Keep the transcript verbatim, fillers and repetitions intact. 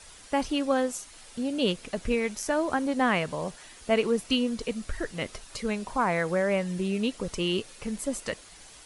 That he was unique appeared so undeniable that it was deemed impertinent to inquire wherein the uniquity consisted.